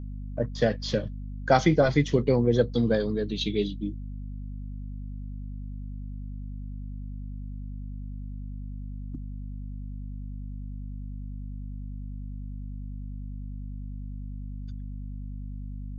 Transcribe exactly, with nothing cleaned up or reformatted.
अच्छा अच्छा। काफी काफी छोटे होंगे जब तुम गए होंगे ऋषिकेश भी।